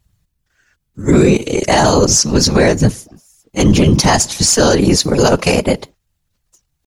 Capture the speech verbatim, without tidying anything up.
Rueilles was where the engine test facilities were located.